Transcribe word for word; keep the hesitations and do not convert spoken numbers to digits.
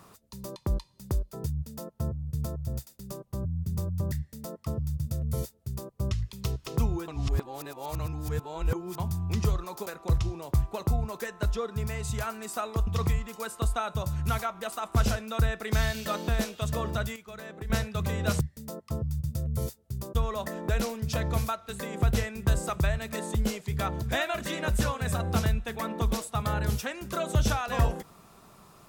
Un giorno per qualcuno, qualcuno che da giorni, mesi, anni sta all'otro di questo stato. Una gabbia sta facendo reprimendo, attento, ascolta, dico reprimendo chi da solo denuncia e combatte si fa niente, sa bene che significa emarginazione, esattamente quanto costa amare un centro sociale. Oh.